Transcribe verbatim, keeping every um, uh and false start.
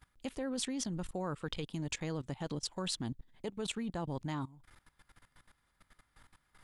If there was reason before for taking the trail of the Headless Horseman, it was redoubled now.